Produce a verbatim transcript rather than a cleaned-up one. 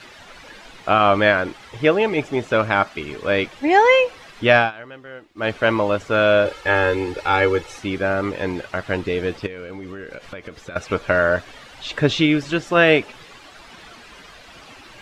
Oh man, helium makes me so happy. Like, really? Yeah, I remember my friend Melissa and I would see them, and our friend David too, and we were like obsessed with her because she was just like,